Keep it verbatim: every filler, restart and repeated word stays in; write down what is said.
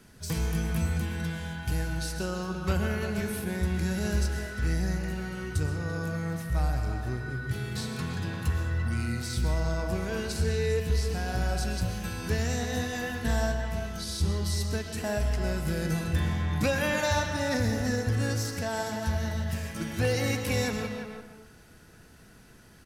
Can still burn your fingers, indoor fireworks. We swore we're safe as houses, they're not so spectacular. They don't burn up in the sky, but they can